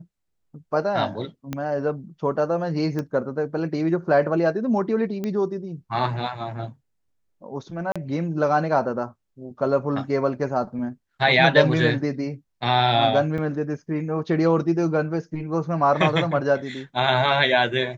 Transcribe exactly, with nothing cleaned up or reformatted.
पता हाँ है, बोल। मैं जब छोटा था मैं यही जिद करता था, पहले टीवी जो फ्लैट वाली आती थी, मोटी वाली टीवी जो होती थी, हाँ हाँ हाँ हाँ उसमें ना गेम लगाने का आता था, वो कलरफुल हाँ केबल के साथ में। हाँ, उसमें याद है गन भी मुझे। मिलती थी। हाँ, हाँ गन भी मिलती थी, स्क्रीन वो चिड़िया उड़ती थी, गन पे स्क्रीन को उसमें मारना होता था, मर जाती थी। हाँ हाँ, याद है।